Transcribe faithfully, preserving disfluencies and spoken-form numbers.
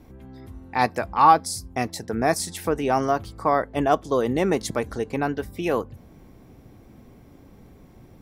Add the odds, enter the message for the unlucky card, and upload an image by clicking on the field.